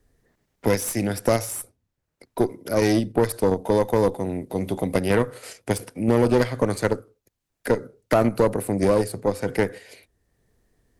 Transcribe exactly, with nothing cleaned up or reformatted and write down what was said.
Pues si no estás co- ahí puesto codo a codo con, con tu compañero, pues no lo llegas a conocer ca- tanto a profundidad y eso puede hacer que